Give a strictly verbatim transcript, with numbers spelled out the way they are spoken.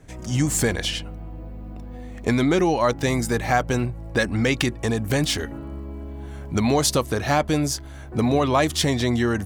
you finish. In the middle are things that happen that make it an adventure. The more stuff that happens, the more life-changing your adventure